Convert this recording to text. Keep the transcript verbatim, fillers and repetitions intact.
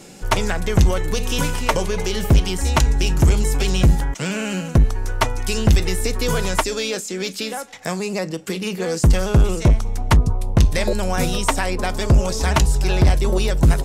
In the road wicked, but we build for this. Big rim spinning. Mm. King for the city when you see we you see riches. And we got the pretty girls too. Them know I east side have emotion. Skill, yeah, the wave not